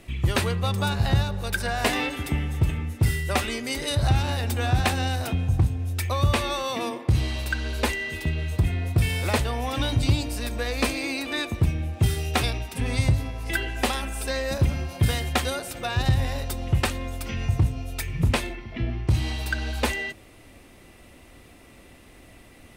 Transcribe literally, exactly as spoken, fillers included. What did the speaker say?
You whip up my appetite. Don't leave me here high and dry. Oh, well, I don't wanna jinx it, baby. Can't twist myself at the spine.